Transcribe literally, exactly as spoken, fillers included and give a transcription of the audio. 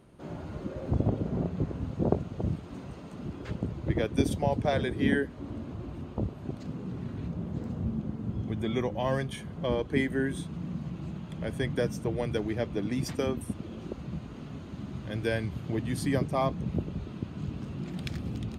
We got this small pallet here with the little orange uh, pavers. I think that's the one that we have the least of. And then what you see on top,